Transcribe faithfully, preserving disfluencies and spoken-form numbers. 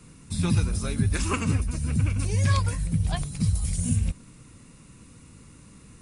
Що ти заїбете?